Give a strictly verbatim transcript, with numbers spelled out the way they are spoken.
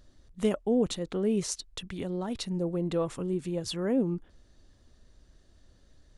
There ought at least to be a light in the window of Olivia's room.